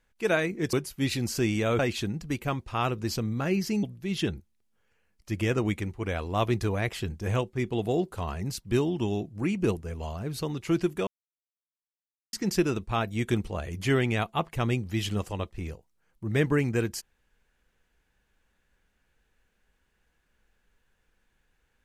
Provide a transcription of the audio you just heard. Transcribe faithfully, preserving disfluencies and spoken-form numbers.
G'day, it's Vision C E O to become part of this amazing vision. Together we can put our love into action to help people of all kinds build or rebuild their lives on the truth of God. Please consider the part you can play during our upcoming Visionathon appeal, remembering that it's